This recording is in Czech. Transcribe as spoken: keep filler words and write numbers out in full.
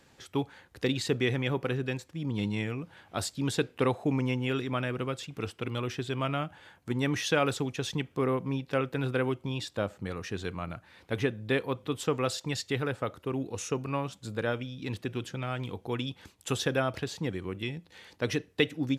který se během jeho prezidentství měnil a s tím se trochu měnil i manévrovací prostor Miloše Zemana, v němž se ale současně promítal ten zdravotní stav Miloše Zemana. Takže jde o to, co vlastně z těchto faktorů osobnost, zdraví, institucionální okolí, co se dá přesně vyvodit. Takže teď uvidíme,